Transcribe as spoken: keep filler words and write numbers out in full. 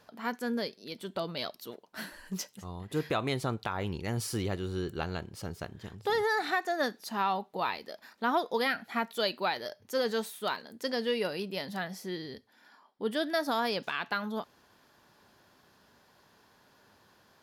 他真的也就都没有做。哦，就是表面上答应你，但是私底下就是懒懒散散这样子。对，真的他真的超怪的。然后我跟你讲，他最怪的这个就算了，这个就有一点算是，我就那时候也把他当作